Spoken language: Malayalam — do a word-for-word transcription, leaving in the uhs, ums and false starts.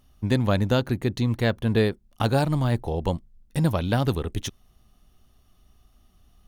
ഇന്ത്യൻ വനിതാ ക്രിക്കറ്റ് ടീം ക്യാപ്റ്റന്റെ അകാരണമായ കോപം എന്നെ വല്ലാതെ വെറുപ്പിച്ചു.